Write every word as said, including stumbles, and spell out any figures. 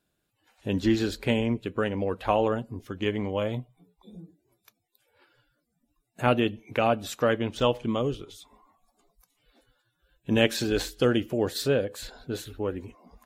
And Jesus came to bring a more tolerant and forgiving way. How did God describe himself to Moses? In Exodus thirty-four six, this is what he